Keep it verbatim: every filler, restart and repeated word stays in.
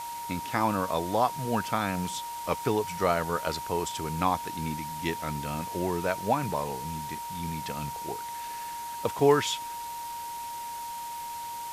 encounter a lot more times a Phillips driver as opposed to a knot that you need to get undone, or that wine bottle you need to, you need to uncork. Of course,